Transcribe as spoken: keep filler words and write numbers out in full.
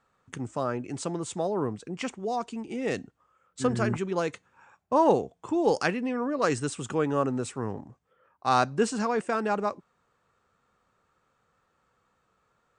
can find in some of the smaller rooms. And just walking in, sometimes mm-hmm. you'll be like, oh, cool. I didn't even realize this was going on in this room. Uh, this is how I found out about